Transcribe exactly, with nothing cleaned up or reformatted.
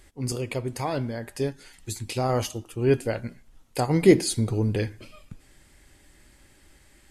Unsere Kapitalmärkte müssen klarer strukturiert werden. Darum geht es im Grunde.